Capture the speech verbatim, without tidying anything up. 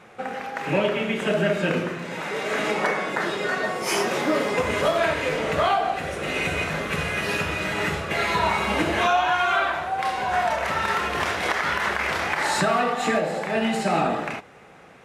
Mojky vyšet ze předu. Side chest, any side.